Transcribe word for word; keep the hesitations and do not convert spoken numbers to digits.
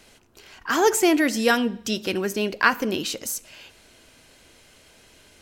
Alexander's young deacon was named Athanasius.